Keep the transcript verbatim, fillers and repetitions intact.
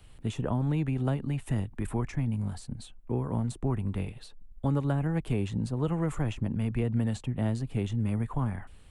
They should only be lightly fed before training lessons or on sporting days. On the latter occasions, a little refreshment may be administered as occasion may require.